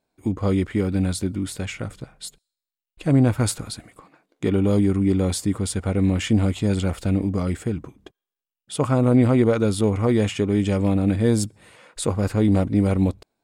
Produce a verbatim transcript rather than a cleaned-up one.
او پای پیاده نزد دوستش رفته است. کمی نفس تازه می کند. گلولای روی لاستیک و سپر ماشین حاکی از رفتن او به آیفل بود. سخنرانی‌های بعد از ظهرهایش جلوی جوانان حزب، صحبت‌های مبنی بر مت...